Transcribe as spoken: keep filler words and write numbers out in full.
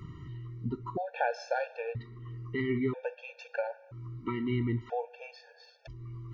The court has cited Dario Pacitica by name in four cases.